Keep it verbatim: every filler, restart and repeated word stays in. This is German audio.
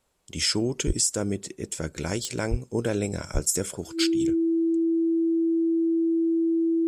Die Schote ist damit etwa gleich lang oder länger als der Fruchtstiel.